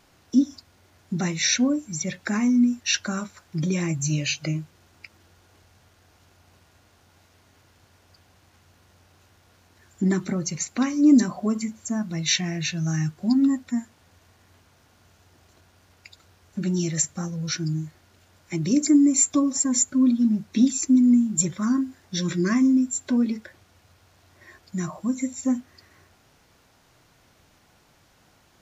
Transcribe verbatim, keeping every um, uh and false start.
и большой зеркальный шкаф для одежды. Напротив спальни находится большая жилая комната. В ней расположены обеденный стол со стульями, письменный, диван, журнальный столик. Находится